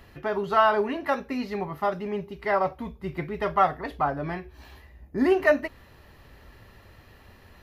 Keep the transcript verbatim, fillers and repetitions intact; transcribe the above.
per usare un incantesimo per far dimenticare a tutti che Peter Parker è Spider-Man. L'incantesimo